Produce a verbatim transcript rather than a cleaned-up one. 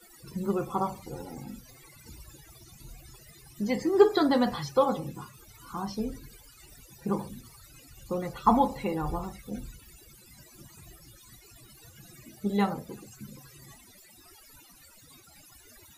등급을 받았어요. 이제 승급전 되면 다시 떨어집니다. 다시 들어갑니다. 너네 다 못해 라고 하시고 딜량을 보겠습니다.